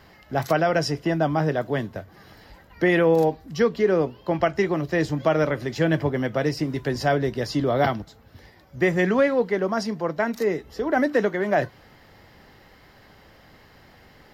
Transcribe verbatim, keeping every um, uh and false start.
las palabras se extiendan más de la cuenta. Pero yo quiero compartir con ustedes un par de reflexiones porque me parece indispensable que así lo hagamos. Desde luego que lo más importante seguramente es lo que venga después.